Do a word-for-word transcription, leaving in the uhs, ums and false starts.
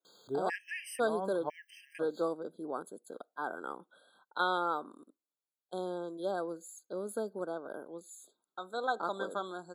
Yeah. So he could have drove if he wanted to. I don't know. Um, and yeah, it was it was like whatever. It was. I feel like awkward. Coming from a